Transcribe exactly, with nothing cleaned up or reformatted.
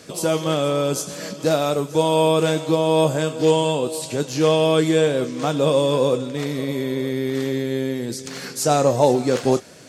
است در بارگاه قدس که جای ملال نیست. سرهای قدس